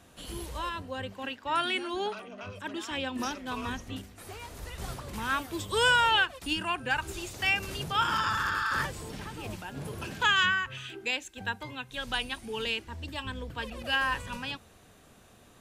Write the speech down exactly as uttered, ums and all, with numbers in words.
Wah, gua recall-recallin lu. Aduh, sayang banget gak mati. Mampus. Wah, hero dark system nih, bos. Ya dibantu. Guys, kita tuh nge-kill banyak boleh, tapi jangan lupa juga sama yang